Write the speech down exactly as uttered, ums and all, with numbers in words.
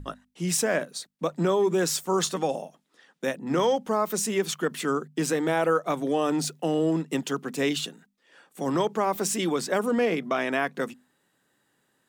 He says, "But know this first of all, that no prophecy of Scripture is a matter of one's own interpretation. For no prophecy was ever made by an act of